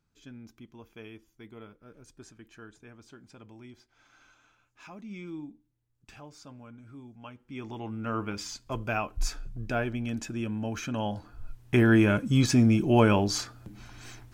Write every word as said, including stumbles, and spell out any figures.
Christians, people of faith, they go to a, a specific church, they have a certain set of beliefs. How do you tell someone who might be a little nervous about diving into the emotional area using the oils?